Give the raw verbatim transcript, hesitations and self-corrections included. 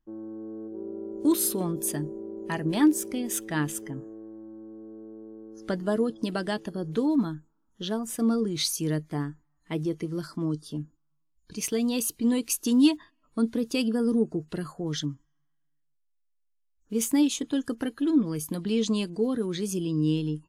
У солнца. Армянская сказка. В подворотне богатого дома жался малыш-сирота, одетый в лохмотье. Прислоняясь спиной к стене, он протягивал руку к прохожим. Весна еще только проклюнулась, но ближние горы уже зеленели,